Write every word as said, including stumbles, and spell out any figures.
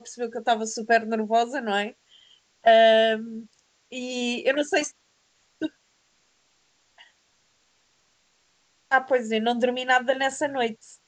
percebeu que eu estava super nervosa, não é? Um, e eu não sei se. Ah, pois eu não dormi nada nessa noite.